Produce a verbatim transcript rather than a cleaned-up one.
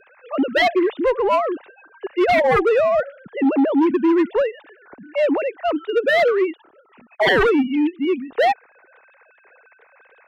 On the back of your smoke alarms, see how old they are and when they'll need to be replaced. And when it comes to the batteries, always use the exact